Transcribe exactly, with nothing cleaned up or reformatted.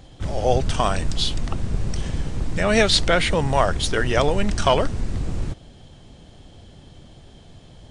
all times. Now we have special marks. They're yellow in color.